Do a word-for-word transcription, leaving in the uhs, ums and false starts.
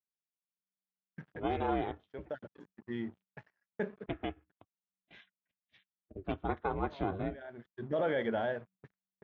باين أوي يعني. شفت على كتير. أنت اتفرجت على الماتش ولا إيه؟ يعني مش للدرجة يا جدعان.